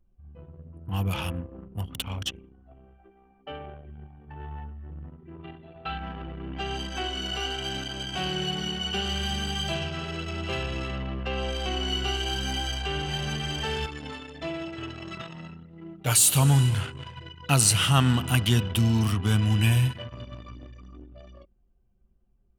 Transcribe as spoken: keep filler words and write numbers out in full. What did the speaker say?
ما به هم محتاجیم. دستامون از هم اگه دور بمونه،